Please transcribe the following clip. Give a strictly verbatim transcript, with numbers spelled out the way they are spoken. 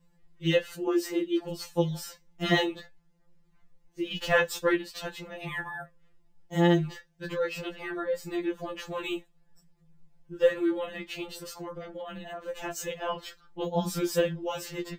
therefore his hit equals false, and the cat sprite is touching the hammer, and the direction of hammer is negative one twenty, then we want to change the score by one and have the cat say ouch. We'll also say was hit